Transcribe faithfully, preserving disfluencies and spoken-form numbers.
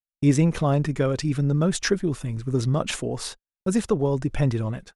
He is inclined to go at even the most trivial things with as much force as if the world depended on it.